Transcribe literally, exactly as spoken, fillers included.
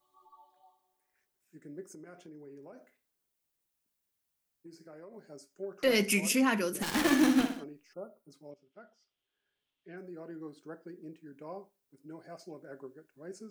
You can mix and match any way you like. Music I O has four tracks 对，只吃下周餐 on each track as well as effects, and the audio goes directly into your D A W with no hassle of aggregate devices.